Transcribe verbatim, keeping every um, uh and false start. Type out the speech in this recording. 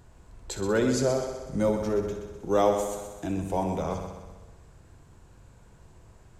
Teresa, Mildred, Ralph and Vonda.